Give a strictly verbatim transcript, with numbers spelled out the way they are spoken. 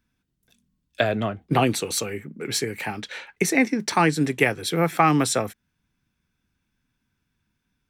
Uh, nine. Nine or so, we see the count. Is there anything that ties them together? So if I found myself